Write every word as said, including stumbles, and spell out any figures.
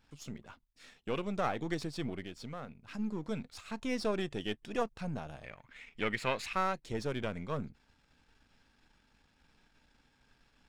춥습니다. 여러분 다 알고 계실지 모르겠지만 한국은 사계절이 되게 뚜렷한 나라예요. 여기서 사계절이라는 건